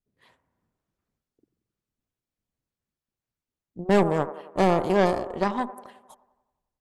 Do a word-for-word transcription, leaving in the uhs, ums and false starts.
没有没有，呃，一个，然后